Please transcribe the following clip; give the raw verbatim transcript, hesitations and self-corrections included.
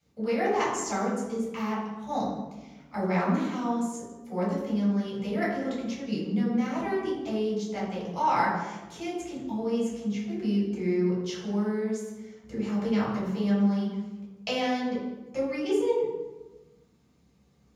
Where that starts is at home. Around the house, for the family, they are able to contribute. No matter the age that they are, kids can always contribute through chores, through helping out their family. And the reason